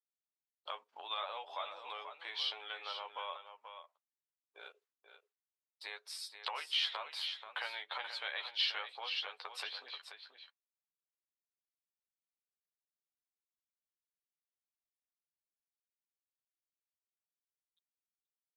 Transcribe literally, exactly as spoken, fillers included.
Oder auch anderen europäischen Ländern, aber äh, jetzt Deutschland kann, kann ich mir echt schwer vorstellen, tatsächlich.